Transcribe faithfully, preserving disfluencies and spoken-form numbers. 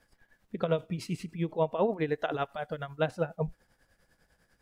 Tapi kalau P C C P U korang power boleh letak lapan atau enam belas lah.